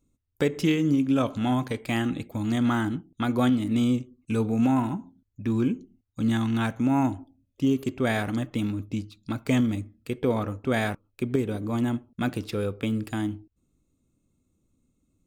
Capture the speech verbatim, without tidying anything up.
Pe tye nyig lok mo keken i kwonge man ma gonye ni lobo mo, dul onyo ngat mo tye ki twero me timo tic ma keme ki turo twero ki bedo agonya ma kicoyo piny kany.